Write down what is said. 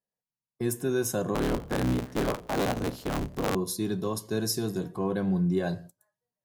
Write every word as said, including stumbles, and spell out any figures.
Este desarrollo permitió a la región producir dos tercios del cobre mundial.